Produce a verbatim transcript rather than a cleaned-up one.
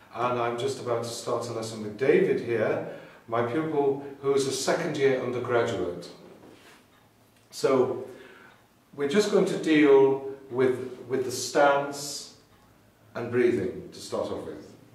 And I'm just about to start a lesson with David here, my pupil who is a second year undergraduate. So we're just going to deal with, with the stance and breathing to start off with.